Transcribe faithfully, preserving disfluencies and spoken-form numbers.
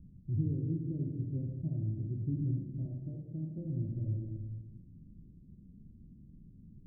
Here we show for the first time the recruitment by Fletcher Thermal Sales.